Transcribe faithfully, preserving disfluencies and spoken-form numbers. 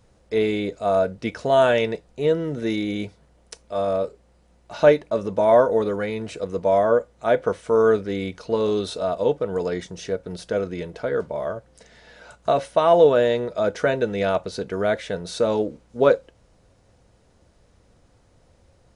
a uh, decline in the uh, height of the bar or the range of the bar. I prefer the close uh, open relationship instead of the entire bar, uh, following a trend in the opposite direction. So what